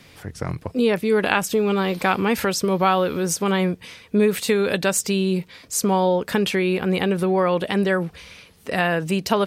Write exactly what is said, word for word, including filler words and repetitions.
for example. Yeah, if you were to ask me when I got my first mobile, it was when I moved to a dusty, small country on the end of the world, and there, uh, the tele-